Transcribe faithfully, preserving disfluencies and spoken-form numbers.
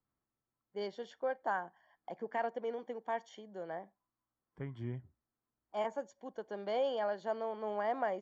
Deixa eu te cortar. É que o cara também não tem um partido, né? Entendi. Essa disputa também, ela já não, não é mais